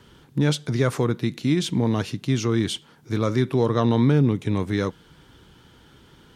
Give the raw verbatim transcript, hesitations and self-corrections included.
μιας διαφορετικής μοναχικής ζωής, δηλαδή του οργανωμένου κοινοβιακού.